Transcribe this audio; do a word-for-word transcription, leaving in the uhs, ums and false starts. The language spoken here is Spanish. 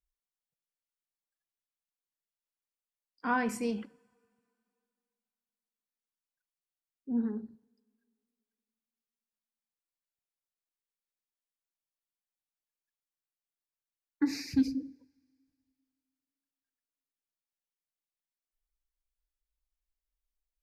Ay, sí. Ujú.